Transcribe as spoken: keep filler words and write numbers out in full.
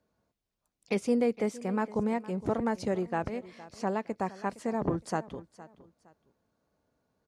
Ezin daitezke emakumeak informaziorik gabe salaketak jartzera bultzatu.